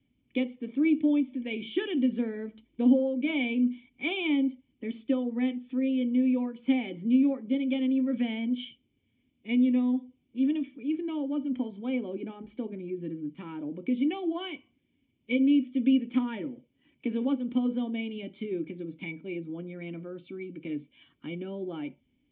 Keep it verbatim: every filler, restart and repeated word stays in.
gets the three points that they should have deserved the whole game, and they're still rent-free in New York's heads. New York didn't get any revenge, and, you know, even if even though it wasn't Pozuelo, you know, I'm still going to use it as the title, because you know what? It needs to be the title, because it wasn't Pozomania two, because it was technically his one-year anniversary, because I know, like,